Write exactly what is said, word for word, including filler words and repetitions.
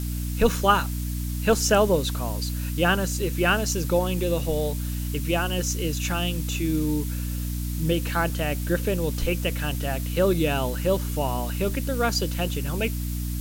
he'll flop. He'll sell those calls. Giannis, if Giannis is going to the hole, if Giannis is trying to make contact, Griffin will take the contact. He'll yell. He'll fall. He'll get the ref's attention. He'll make